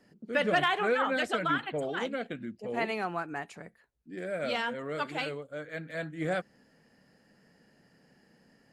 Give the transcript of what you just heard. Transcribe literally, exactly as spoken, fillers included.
But but I don't know. There's a lot of time. They're not going to do polls. Depending on what metric. Yeah. Yeah. Okay. You know, and and you have.